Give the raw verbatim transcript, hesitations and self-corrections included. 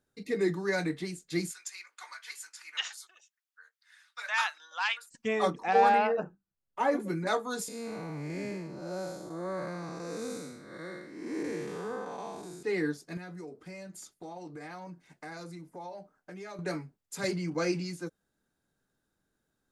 We can agree on the Jason, Jason Tatum. Come on, Jason Tatum is that light skin. I've never seen stairs and have your pants fall down as you fall, and you have them tidy whities.